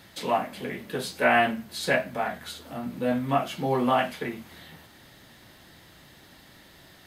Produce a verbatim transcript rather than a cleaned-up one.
likely to stand setbacks, and they're much more likely